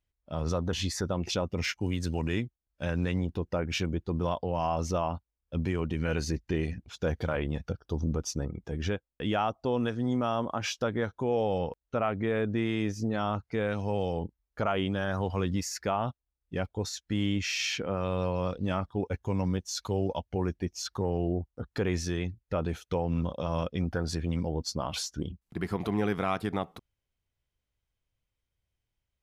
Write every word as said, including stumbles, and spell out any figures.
zadrží se tam třeba trošku víc vody. Není to tak, že by to byla oáza biodiverzity v té krajině, tak to vůbec není. Takže já to nevnímám až tak jako tragédii z nějakého krajinného hlediska, jako spíš uh, nějakou ekonomickou a politickou krizi tady v tom uh, intenzivním ovocnářství. Kdybychom to měli vrátit na